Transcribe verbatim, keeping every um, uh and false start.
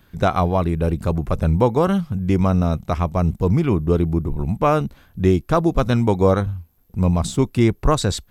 Kita awali dari Kabupaten Bogor, di mana tahapan pemilu dua ribu dua puluh empat di Kabupaten Bogor memasuki proses